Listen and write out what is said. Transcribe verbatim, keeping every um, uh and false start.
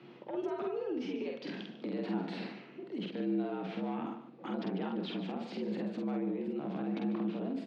Unser Community gibt. In der Tat. Ich bin äh, vor anderthalb Jahren jetzt schon fast hier das erste Mal gewesen auf einer kleinen Konferenz.